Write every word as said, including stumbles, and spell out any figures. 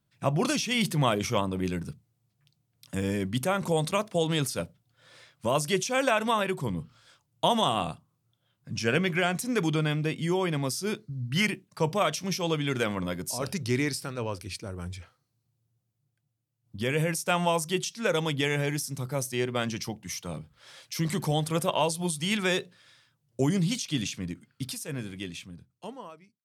Ya burada şey ihtimali şu anda belirdi. Ee, biten kontrat Paul Mills'e. Vazgeçerler mi ayrı konu. Ama Jeremy Grant'in de bu dönemde iyi oynaması bir kapı açmış olabilir Denver Nuggets'a. Artık Gary Harris'ten de vazgeçtiler bence. Gary Harris'ten vazgeçtiler ama Gary Harris'in takas değeri bence çok düştü abi. Çünkü kontratı az buz değil ve oyun hiç gelişmedi. İki senedir gelişmedi. Ama abi...